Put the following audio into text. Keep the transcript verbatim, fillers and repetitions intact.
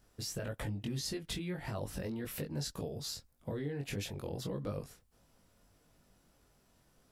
that are conducive to your health and your fitness goals, or your nutrition goals, or both.